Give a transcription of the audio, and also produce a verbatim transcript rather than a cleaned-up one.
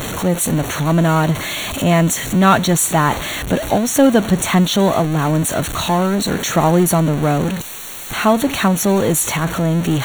cliffs and the promenade. And not just that, but also the potential allowance of cars or trolleys on the road. How the council is tackling the